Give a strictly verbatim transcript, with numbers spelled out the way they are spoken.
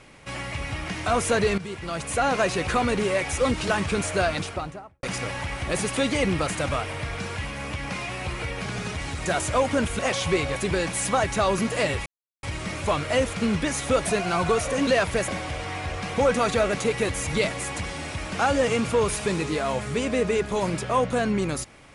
Außerdem bieten euch zahlreiche Comedy-Acts und Kleinkünstler entspannte Abwechslung. Es ist für jeden was dabei. Das Open Flash Festival zweitausendelf. Vom elften bis vierzehnten August in Leerfest. Holt euch eure Tickets jetzt. Alle Infos findet ihr auf w w w punkt open